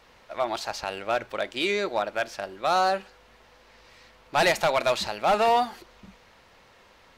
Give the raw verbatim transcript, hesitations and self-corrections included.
Vamos a salvar por aquí. Guardar, salvar. Vale, está guardado, salvado.